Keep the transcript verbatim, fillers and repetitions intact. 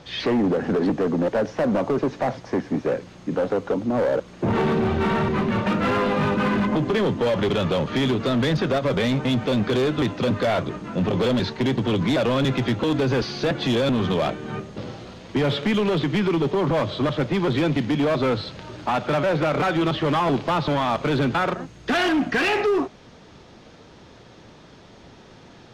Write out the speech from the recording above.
cheio da, da gente argumentar, sabe uma coisa, vocês façam o que vocês quiserem. E nós tocamos na hora. O primo pobre Brandão Filho também se dava bem em Tancredo e Trancado, um programa escrito por Guiarone que ficou dezessete anos no ar. E as pílulas de vidro doutor Ross, laxativas e antibiliosas, através da Rádio Nacional, passam a apresentar... Tancredo!